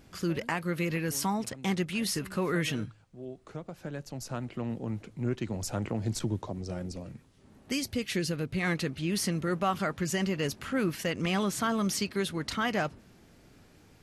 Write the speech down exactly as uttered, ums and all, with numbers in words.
include aggravated assault and abusive coercion. Wo Körperverletzungshandlungen und Nötigungshandlungen hinzugekommen sein sollen. These pictures of apparent abuse in Burbach are presented as proof that male asylum seekers were tied up